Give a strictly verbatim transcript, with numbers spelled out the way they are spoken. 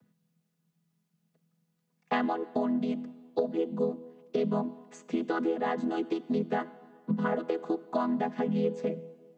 এমন পণ্ডিত, অভিজ্ঞ এবং স্থিতধীর রাজনৈতিক নেতা ভারতে খুব কম দেখা গিয়েছে।